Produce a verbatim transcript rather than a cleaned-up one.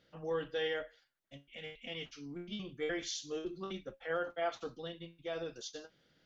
word there, and, and, it, and it's reading very smoothly. The paragraphs are blending together, the sentences